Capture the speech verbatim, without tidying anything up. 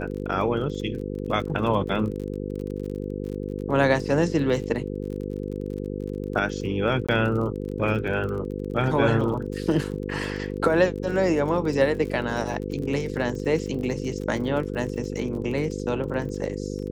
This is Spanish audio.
Ah, bueno, sí. Bacano, bacano. Como la canción de Silvestre. Así, bacano, bacano, bacano. Bueno, ¿cuáles son los idiomas oficiales de Canadá? Inglés y francés, inglés y español, francés e inglés, solo francés.